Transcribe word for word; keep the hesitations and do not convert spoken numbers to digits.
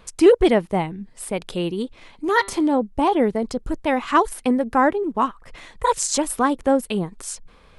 "Stupid of them," said Katy, "not to know better than to put their house in the garden walk. That's just like those ants."